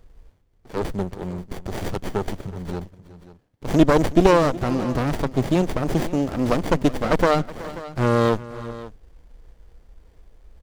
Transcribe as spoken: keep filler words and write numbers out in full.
aufnimmt und das ist halt schwer zu kompensieren. Das sind die beiden Spiele dann am Donnerstag, den vierundzwanzigsten Am Samstag geht es weiter. Äh,